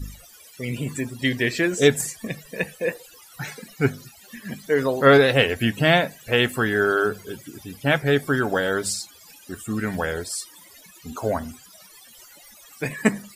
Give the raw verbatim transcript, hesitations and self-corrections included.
We need to do dishes? It's... There's a... Or, hey, if you can't pay for your... If you can't pay for your wares, your food and wares, in coin...